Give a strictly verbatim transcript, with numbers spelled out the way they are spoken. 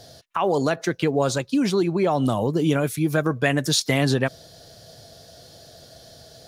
how electric it was. Like usually we all know that, you know, if you've ever been at the stands at